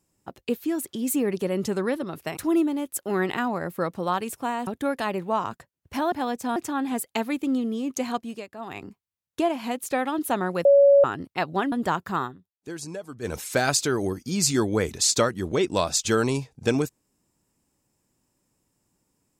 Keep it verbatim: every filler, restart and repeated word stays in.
it feels easier to get into the rhythm of things. twenty minutes or an hour for a Pilates class, outdoor guided walk, Peloton Peloton has everything you need to help you get going. Get a head start on summer with Peloton at one dot com. There's never been a faster or easier way to start your weight loss journey than with